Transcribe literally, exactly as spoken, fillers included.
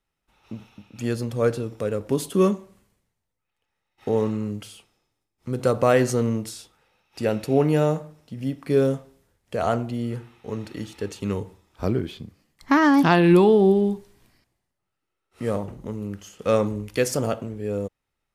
Wir sind heute bei der Bustour und mit dabei sind die Antonia, die Wiebke, der Andi und ich, der Tino. Hallöchen. Hi. Hallo. Ja, und ähm, gestern hatten wir